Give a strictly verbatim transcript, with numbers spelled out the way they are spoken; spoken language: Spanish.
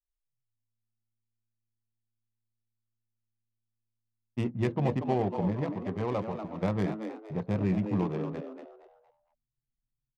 Y, y es como tipo comedia, porque veo la posibilidad de, de hacer ridículo de,